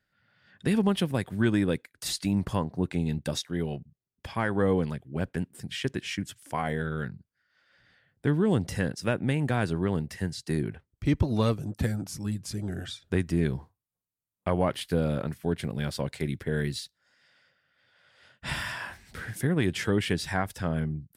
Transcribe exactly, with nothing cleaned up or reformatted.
They have a bunch of like really like steampunk looking industrial pyro and like weapon shit that shoots fire, and they're real intense. That main guy's a real intense dude. People love intense lead singers. They do. I watched, uh, unfortunately, I saw Katy Perry's fairly atrocious halftime